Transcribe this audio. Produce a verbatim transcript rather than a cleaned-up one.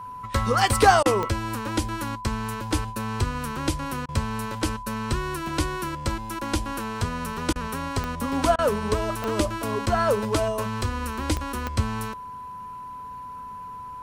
Let's go! Whoa, whoa, whoa, whoa, whoa.